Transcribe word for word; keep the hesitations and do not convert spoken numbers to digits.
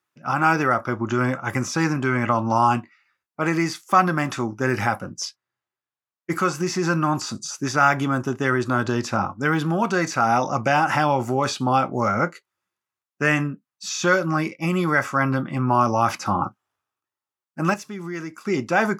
I know there are people doing it. I can see them doing it online, but it is fundamental that it happens because this is a nonsense, this argument that there is no detail. There is more detail about how a voice might work than certainly any referendum in my lifetime. And let's be really clear, David